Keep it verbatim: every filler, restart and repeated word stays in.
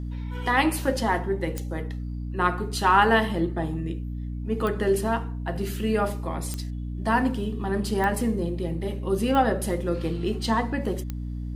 Thanks for chat with expert నాకు చాలా help అయింది. మీకు తెలుసా, అది ఫ్రీ ఆఫ్ కాస్ట్. దానికి మనం చేయాల్సింది ఏంటి అంటే ఒజీవా వెబ్సైట్లోకి వెళ్ళి చాట్ విత్ ఎక్స్పర్ట్